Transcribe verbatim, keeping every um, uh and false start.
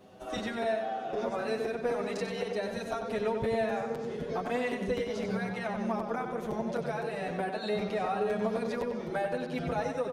जो है हमारे सिर पे होनी चाहिए, जैसे सब खेलों पे है। हमें इनसे यही शिकवा है कि हम अपना परफॉर्म तो कर रहे हैं, मेडल लेके आ रहे हैं, मगर जो मेडल की प्राइस